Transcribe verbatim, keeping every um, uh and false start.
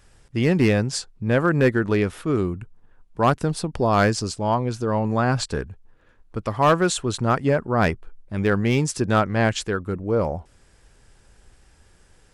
The Indians, never niggardly of food, brought them supplies as long as their own lasted, but the harvest was not yet ripe, and their means did not match their goodwill.